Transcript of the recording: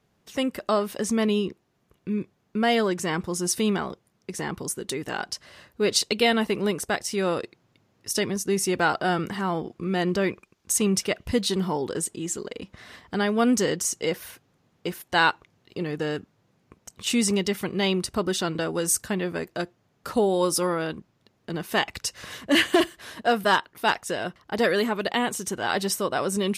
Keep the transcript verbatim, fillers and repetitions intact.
think of as many m- male examples as female examples that do that, which again I think links back to your statements, Lucy, about um, how men don't seem to get pigeonholed as easily. And I wondered if if that, you know, the choosing a different name to publish under was kind of a, a cause or a, an effect of that factor. I don't really have an answer to that. I just thought that was an in-